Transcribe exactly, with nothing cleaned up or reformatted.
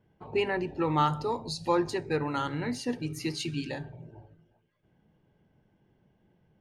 Appena diplomato, svolge per un anno il servizio civile.